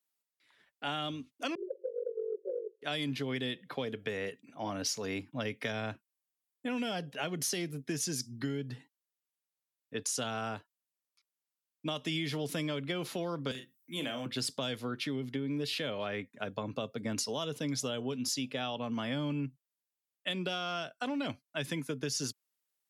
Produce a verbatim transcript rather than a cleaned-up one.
Um, I, don't I enjoyed it quite a bit, honestly. Like, uh, I don't know. I, I would say that this is good. It's uh, not the usual thing I would go for, but, you know, just by virtue of doing this show, I, I bump up against a lot of things that I wouldn't seek out on my own. And uh, I don't know. I think that this is